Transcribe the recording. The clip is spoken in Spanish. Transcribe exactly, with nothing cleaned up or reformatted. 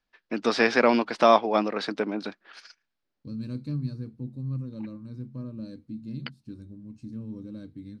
Entonces ese era uno que estaba jugando recientemente. Pues mira que a mí hace poco me regalaron ese para la Epic Games. Yo tengo muchísimos juegos de la Epic Games